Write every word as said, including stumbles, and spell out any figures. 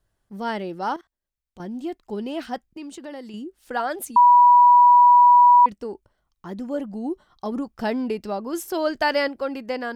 ವಾ ರೇ ವಾ! ಪಂದ್ಯದ್ ಕೊನೇ ಹತ್ತು ನಿಮಿಷಗಳಲ್ಲಿ ಫ್ರಾನ್ಸ್ ಬಿಡ್ತು. ಅದುವರ್ಗೂ ಅವ್ರು ಖಂಡಿತ್ವಾಗೂ ಸೋಲ್ತಾರೆ ಅನ್ಕೊಂಡಿದ್ದೆ ನಾನು.